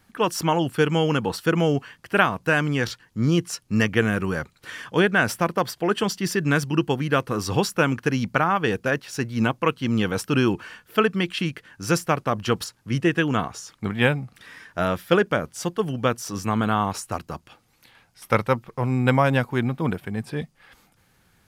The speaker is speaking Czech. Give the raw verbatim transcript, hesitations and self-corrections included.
Například s malou firmou nebo s firmou, která téměř nic negeneruje. O jedné startup společnosti si dnes budu povídat s hostem, který právě teď sedí naproti mě ve studiu. Filip Mikšík ze Startup Jobs. Vítejte u nás. Dobrý den. Uh, Filipe, co to vůbec znamená startup? Startup, on nemá nějakou jednotnou definici.